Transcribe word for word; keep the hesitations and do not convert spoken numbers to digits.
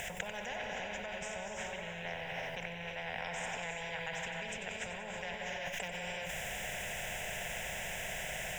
الفطانة ده ما كانوش بقى بيصوروا في ال في ال يعني في البيت اللي اختاروه ده، كان